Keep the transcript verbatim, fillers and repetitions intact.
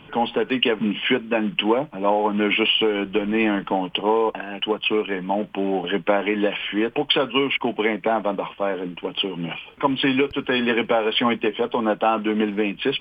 constaté qu'il y avait une fuite dans le toit. Alors, on a juste donné un contrat à Toiture Raymond pour réparer la fuite, pour que ça dure jusqu'au printemps avant de refaire une toiture neuve. Comme c'est là, toutes les réparations ont été faites, on attend en deux mille vingt-six.